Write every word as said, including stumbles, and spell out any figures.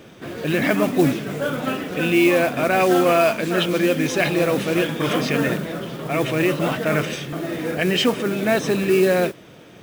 اللي نحب نقول اللي راهو النجم الرياضي الساحلي راهو فريق بروفيسيونيل، راهو فريق محترف. يعني نشوف الناس اللي